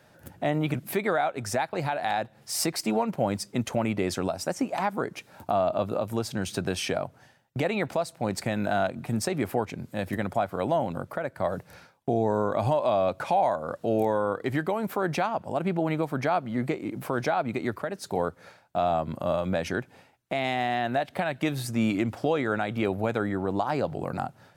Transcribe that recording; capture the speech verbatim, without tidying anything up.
And you can figure out exactly how to add sixty-one points in twenty days or less. That's the average uh, of, of listeners to this show. Getting your Plus points can uh, can save you a fortune if you're going to apply for a loan or a credit card or a, ho- a car, or if you're going for a job. A lot of people, when you go for a job, you get for a job, you get your credit score um, uh, measured, and that kind of gives the employer an idea of whether you're reliable or not.